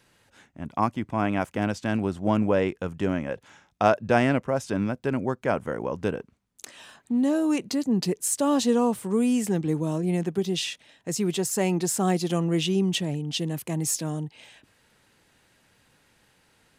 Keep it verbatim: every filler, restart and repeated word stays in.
And occupying Afghanistan was one way of doing it. Uh, Diana Preston, that didn't work out very well, did it? No, it didn't. It started off reasonably well. You know, the British, as you were just saying, decided on regime change in Afghanistan.